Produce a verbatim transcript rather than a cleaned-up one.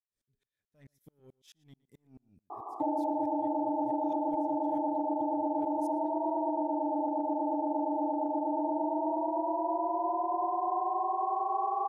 Thanks for tuning in. It's good to have you all.